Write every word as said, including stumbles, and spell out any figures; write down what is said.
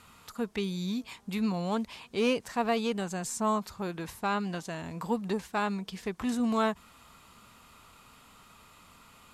pays, du monde, et travailler dans un centre de femmes, dans un groupe de femmes qui fait plus ou moins